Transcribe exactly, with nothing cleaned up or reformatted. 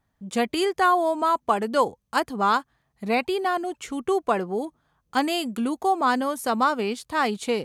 જટિલતાઓમાં પડદો અથવા રેટિનાનું છૂટું પડવું અને ગ્લુકોમાનો સમાવેશ થાય છે.